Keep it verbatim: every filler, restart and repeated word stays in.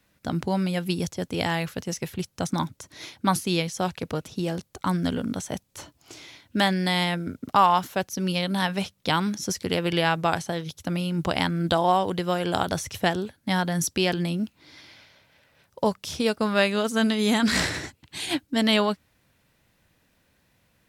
på, men jag vet ju att det är för att jag ska flytta snart. Man ser saker på ett helt annorlunda sätt. Men eh, ja, för att summera den här veckan så skulle jag vilja bara så här rikta mig in på en dag, och det var ju lördagskväll när jag hade en spelning. Och jag kommer börja gråta nu igen. Men när jag åkte